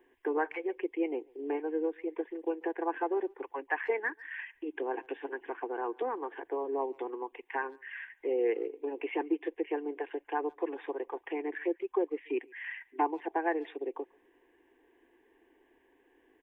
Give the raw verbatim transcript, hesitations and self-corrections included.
todos aquellos que tienen menos de doscientos cincuenta trabajadores por cuenta ajena y todas las personas trabajadoras autónomas, o sea, todos los autónomos que están, eh, bueno, que se han visto especialmente afectados por los sobrecostes energéticos, es decir, vamos a pagar el sobrecoste